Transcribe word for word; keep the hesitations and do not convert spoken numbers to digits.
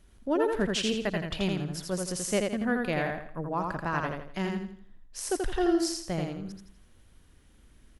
One of her chief entertainments was to sit in her garret or walk about it and suppose things.